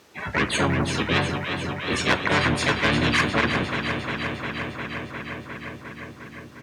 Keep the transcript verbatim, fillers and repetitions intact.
Причем мы себе, если откажемся от дальнейших